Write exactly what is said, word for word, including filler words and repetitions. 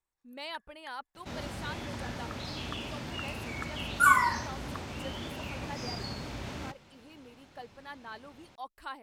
ਮੈਂ ਆਪਣੇ ਆਪ ਤੋਂ ਪਰੇਸ਼ਾਨ ਹੋ ਜਾਂਦਾ ਹਾਂ ਕਿਉਂਕਿ ਮੈਂ ਸੋਚਿਆ ਸੀ ਕੀ ਅਕਾਊਂਟ ਵਿੱਚ ਜਲਦੀ ਸਫ਼ਲਤਾ ਲਿਆਏਗੀ, ਪਰ ਇਹ ਮੇਰੀ ਕਲਪਨਾ ਨਾਲੋਂ ਵੀ ਔਖਾ ਹੈ।